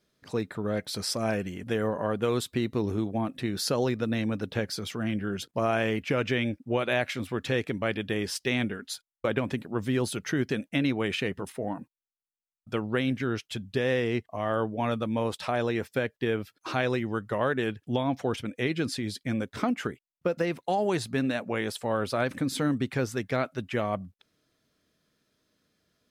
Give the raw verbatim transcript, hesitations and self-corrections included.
correct society. There are those people who want to sully the name of the Texas Rangers by judging what actions were taken by today's standards. I don't think it reveals the truth in any way, shape, or form. The Rangers today are one of the most highly effective, highly regarded law enforcement agencies in the country. But they've always been that way as far as I'm concerned because they got the job.